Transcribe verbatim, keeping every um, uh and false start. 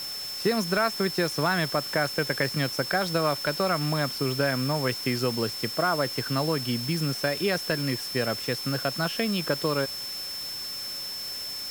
Всем здравствуйте, с вами подкаст «Это коснется каждого», в котором мы обсуждаем новости из области права, технологий, бизнеса и остальных сфер общественных отношений, которые